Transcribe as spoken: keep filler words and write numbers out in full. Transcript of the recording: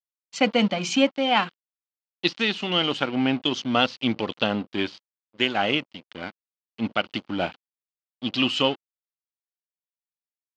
setenta y siete A. Este es uno de los argumentos más importantes de la ética en particular. Incluso